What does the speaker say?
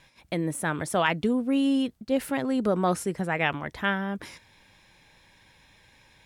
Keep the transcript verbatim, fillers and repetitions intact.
in the summer. So I do read differently, but mostly because I got more time.